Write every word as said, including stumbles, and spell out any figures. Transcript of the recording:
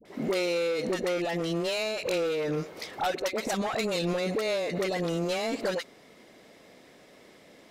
de, desde la niñez, eh, ahorita que estamos en el mes de, de la niñez, donde